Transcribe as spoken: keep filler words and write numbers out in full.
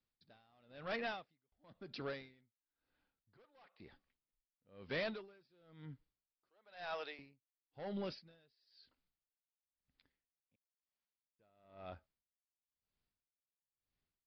down. And then right now, if you go on the drain, good luck to you. Uh, vandalism, criminality, homelessness, and, uh,